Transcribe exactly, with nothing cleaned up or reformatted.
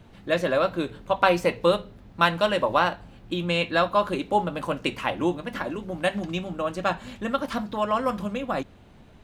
แล้วเสร็จแล้วก็คือพอไปเสร็จปุ๊บมันก็เลยบอกว่าอีเมลแล้วก็คืออีปุ้มมันเป็นคนติดถ่ายรูปมันไม่ถ่ายรูปมุมนั้นมุมนี้มุมโน้นใช่ป่ะแล้วมันก็ทำตัวร้อนรนทนไม่ไหว